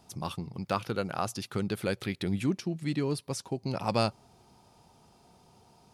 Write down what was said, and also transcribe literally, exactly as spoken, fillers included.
machen und dachte dann erst, ich könnte vielleicht Richtung YouTube-Videos was gucken, aber